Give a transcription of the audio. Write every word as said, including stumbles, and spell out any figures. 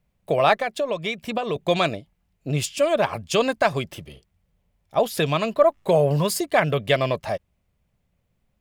କଳା କାଚ ଲଗେଇଥିବା ଲୋକମାନେ ନିଶ୍ଚୟ ରାଜନେତା ହୋଇଥିବେ, ଆଉ ସେମାନଙ୍କର କୌଣସି କାଣ୍ଡଜ୍ଞାନ ନଥାଏ।